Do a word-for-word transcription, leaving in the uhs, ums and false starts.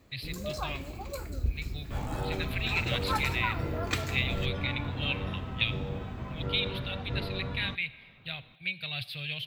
Niin sit tota, niinku, sitä freelance-skeneen ei oo oikein niinku ollut. Ja mua kiinnostaa, että mitä sille kävi ja minkälaista se on jos